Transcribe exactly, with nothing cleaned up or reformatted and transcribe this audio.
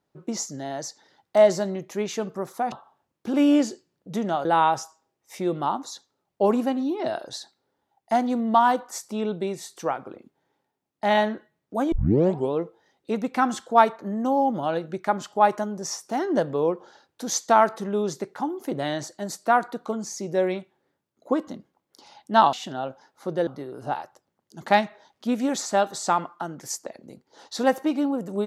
business as a nutrition professional, please do not last few months or even years, and you might still be struggling. And when you Google, it becomes quite normal, it becomes quite understandable to start to lose the confidence and start to considering quitting. Now, for the do that, okay? Give yourself some understanding. So let's begin with, with